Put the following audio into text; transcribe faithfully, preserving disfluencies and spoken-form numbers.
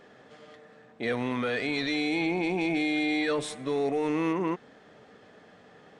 يومئذ يصدر